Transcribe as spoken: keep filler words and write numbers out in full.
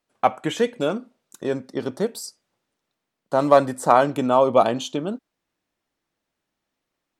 abgeschickt, ne? Ihre Tipps. Dann waren die Zahlen genau übereinstimmend.